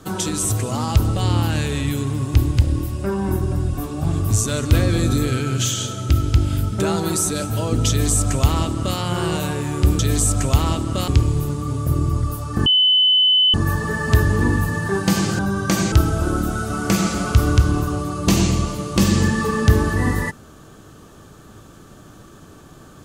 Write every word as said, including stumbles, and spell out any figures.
Či sklapaju, zar ne vidiš da mi se oči sklapaju, oči sklapaju.